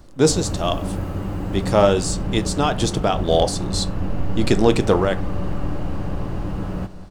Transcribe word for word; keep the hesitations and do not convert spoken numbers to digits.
This is tough because it's not just about losses. You can look at the record.